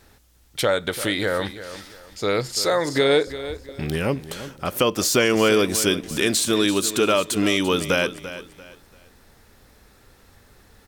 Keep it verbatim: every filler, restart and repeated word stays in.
try to defeat him. So sounds good. Yeah, I felt the same way. Like I said, instantly what stood out to me was that